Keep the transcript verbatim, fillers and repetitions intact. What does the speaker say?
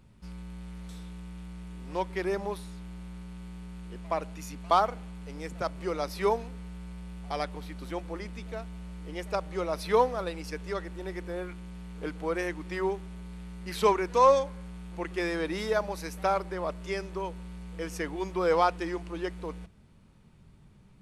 No queremos eh, participar en esta violación a la Constitución política, en esta violación a la iniciativa que tiene que tener el Poder Ejecutivo, y sobre todo porque deberíamos estar debatiendo el segundo debate de un proyecto